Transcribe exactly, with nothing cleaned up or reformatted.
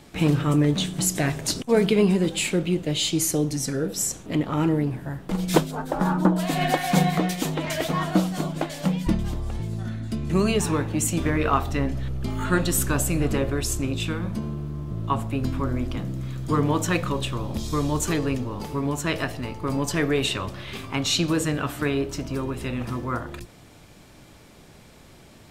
Paying homage, respect. We're giving her the tribute that she so deserves and honoring her. Julia's work you see very often, her discussing the diverse nature of being Puerto Rican. We're multicultural, we're multilingual, we're multi-ethnic, we're multiracial, and she wasn't afraid to deal with it in her work.